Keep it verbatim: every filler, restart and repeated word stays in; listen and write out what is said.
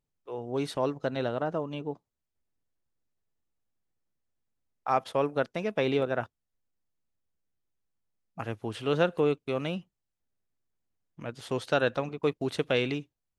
तो वही सॉल्व करने लग रहा था उन्हीं को। आप सॉल्व करते हैं क्या पहेली वगैरह? अरे पूछ लो सर, कोई क्यों नहीं। मैं तो सोचता रहता हूँ कि कोई पूछे पहेली।